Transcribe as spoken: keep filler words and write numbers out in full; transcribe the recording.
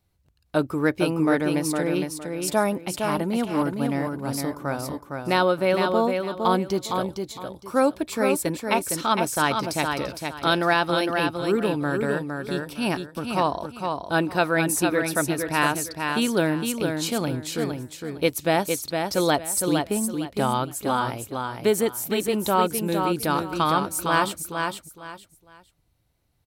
A gripping, a gripping murder, mystery, murder mystery starring Academy, Academy Award winner, winner Russell Crowe. Now available, now available on, digital. on digital. Crowe portrays an ex-homicide ex detective, detective unraveling, unraveling a brutal, a brutal murder, murder he can't, he can't recall. recall. Uncovering, Uncovering secrets from his past, his past he learns, he learns a chilling, a chilling truth. truth. It's best, it's best to let sleeping, to let sleeping dogs lie. lie. Visit sleeping dogs movie dot com slash